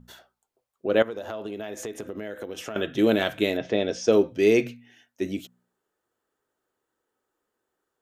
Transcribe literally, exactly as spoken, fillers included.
whatever the hell the United States of America was trying to do in Afghanistan is so big that you